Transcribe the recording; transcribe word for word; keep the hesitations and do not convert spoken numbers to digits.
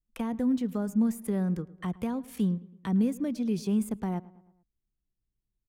cada um de vós mostrando, até ao fim, a mesma diligência para